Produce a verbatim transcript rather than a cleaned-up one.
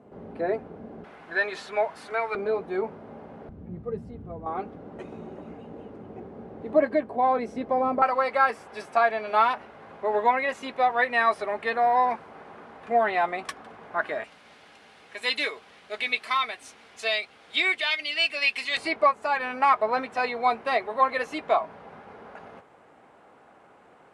Okay? And then you smell, smell the mildew, and you put a seatbelt on. You put a good quality seatbelt on, by the way, guys, just tied in a knot. But we're going to get a seatbelt right now, so don't get all horny on me. Okay. Because they do. They'll give me comments saying, you're driving illegally because your seatbelt's tied in a knot. But let me tell you one thing. We're going to get a seatbelt.